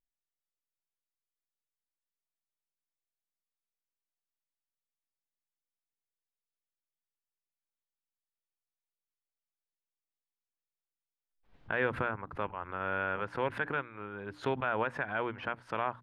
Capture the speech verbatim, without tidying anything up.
ايوه فاهمك طبعا. آه، بس هو الفكره ان السوق بقى واسع قوي، مش عارف الصراحه